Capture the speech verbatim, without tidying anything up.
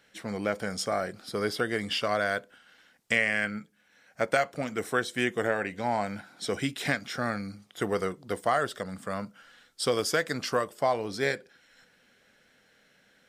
from the left-hand side. So they start getting shot at, and at that point, the first vehicle had already gone, so he can't turn to where the, the fire is coming from. So the second truck follows it.